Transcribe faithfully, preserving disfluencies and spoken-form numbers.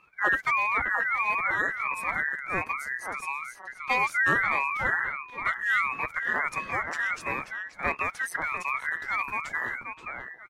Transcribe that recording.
Change that by participating in a clinical trial.